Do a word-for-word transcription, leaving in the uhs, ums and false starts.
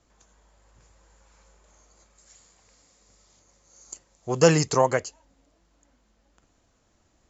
удали трогать